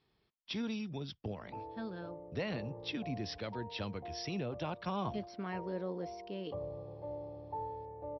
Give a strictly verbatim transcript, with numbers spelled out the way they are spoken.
Judy was boring. Hello. Then Judy discovered Chumba Casino dot com. It's my little escape.